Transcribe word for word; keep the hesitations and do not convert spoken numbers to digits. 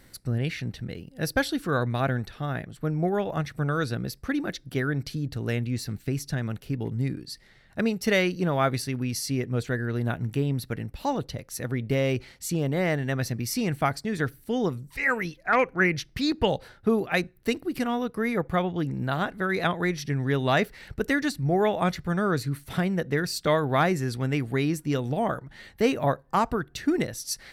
explanation to me, especially for our modern times, when moral entrepreneurism is pretty much guaranteed to land you some FaceTime on cable news. I mean, today, you know, obviously we see it most regularly not in games, but in politics. Every day, C N N and M S N B C and Fox News are full of very outraged people who I think we can all agree are probably not very outraged in real life, but they're just moral entrepreneurs who find that their star rises when they raise the alarm. They are opportunists.